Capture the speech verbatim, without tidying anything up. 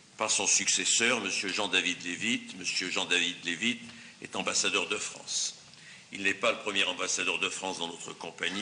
par son successeur, M. Jean-David Lévite. M. Jean-David Lévite est ambassadeur de France. Il n'est pas le premier ambassadeur de France dans notre compagnie.